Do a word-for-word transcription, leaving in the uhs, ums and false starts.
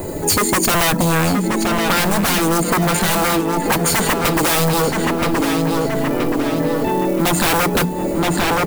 अच्छे से चलाते हैं, पानी डालेंगे, सब मसाले अच्छे से पक जाएंगे, मसालों को मसालों